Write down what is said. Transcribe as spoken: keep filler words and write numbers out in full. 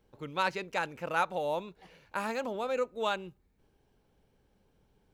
ขอบคุณมากเช่นกันครับผมอ่างั้นผมว่าไม่รบกวน